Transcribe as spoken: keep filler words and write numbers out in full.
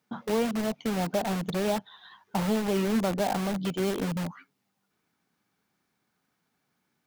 we ntiyatinyaga Andrea ahubwo yumvaga amugiriye impuhwe